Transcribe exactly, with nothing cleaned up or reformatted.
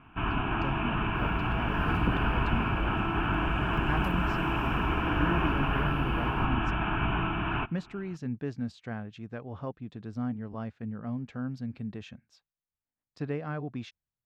Mysteries in business strategy that will help you to design your life in your own terms and conditions. Today I will be